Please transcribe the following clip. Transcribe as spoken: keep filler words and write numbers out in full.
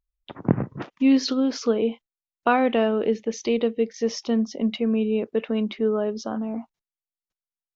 Used loosely, bardo is the state of existence intermediate between two lives on earth.